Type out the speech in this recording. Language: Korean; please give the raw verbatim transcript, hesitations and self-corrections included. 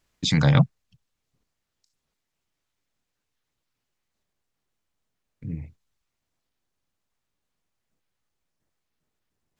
으신가요? 네.